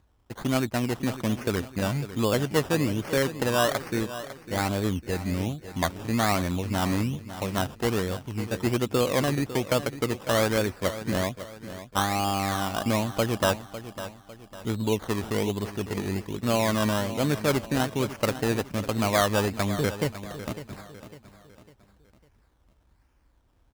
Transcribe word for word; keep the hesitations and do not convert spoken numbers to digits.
začínali tam, kde jsme skončili, jo? Takže to je výsledek, trvá asi, já nevím, pět dnů, maximálně, možná míň, možná čtyři, jo? Takže do toho, ona když kouká, tak to docela jde rychle, jo? A no, takže tak. Když bylo převyšovalo prostě po dobu několik. No, no, no, tam my jsme vždycky nějakou expresi, tak jsme pak navázali tam, kde